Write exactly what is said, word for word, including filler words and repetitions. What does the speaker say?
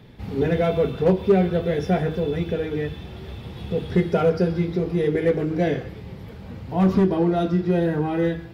मैंने कहा पर ड्रॉप किया, जब ऐसा है तो नहीं करेंगे। तो फिर ताराचंद जी क्योंकि एमएलए बन गए और फिर बाबूलाल जी जो है हमारे